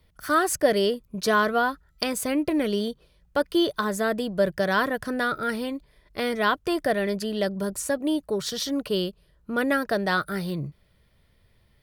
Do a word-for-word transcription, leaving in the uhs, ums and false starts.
ख़ासि करे जारवा ऐं सेंटिनली पकी आज़ादी बरक़रार रखंदा आहिनि ऐं राब्ते करण जी लॻभॻ सभिनी कोशिशुनि खे मना कंदा आहिनि।